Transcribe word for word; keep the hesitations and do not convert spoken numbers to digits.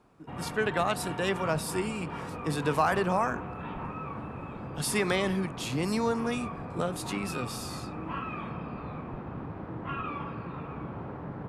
The Spirit of God said, Dave, what I see is a divided heart. I see a man who genuinely loves Jesus.